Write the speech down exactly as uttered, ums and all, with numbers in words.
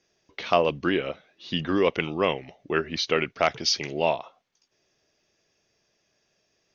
Calabria, he grew up in Rome, where he started practicing law.